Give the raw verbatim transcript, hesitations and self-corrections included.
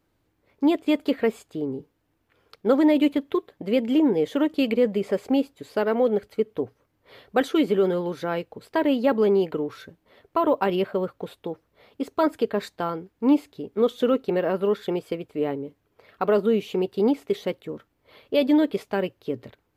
Нет редких растений, но вы найдете тут две длинные широкие гряды со смесью старомодных цветов, большую зеленую лужайку, старые яблони и груши, пару ореховых кустов, испанский каштан, низкий, но с широкими разросшимися ветвями, образующими тенистый шатер, и одинокий старый кедр.